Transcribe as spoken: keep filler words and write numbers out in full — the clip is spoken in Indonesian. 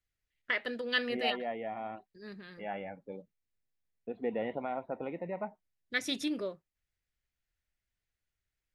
Kayak pentungan gitu Iya, ya. iya, iya. Mhm. Iya, iya, betul. Terus bedanya sama satu lagi tadi apa? Nasi jinggo.